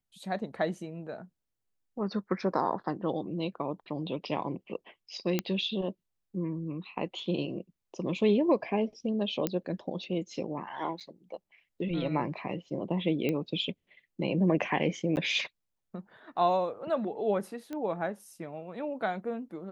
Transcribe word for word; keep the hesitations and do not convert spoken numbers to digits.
就是还挺开心的。我就不知道，反正我们那高中就这样子，所以就是，嗯，还挺，怎么说，也有开心的时候，就跟同学一起玩啊什么的，就是也蛮嗯。开心的，但是也有就是没那么开心的事。哦，那我我其实我还行，因为我感觉跟比如说